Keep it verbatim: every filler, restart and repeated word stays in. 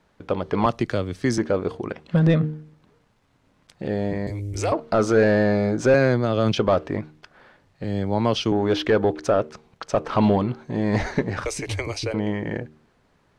את המתמטיקה ופיזיקה וכולי. מדהים. זהו, אז זה הרעיון שבאתי. הוא אמר שהוא ישקיע בו קצת, קצת המון, יחסית למה שאני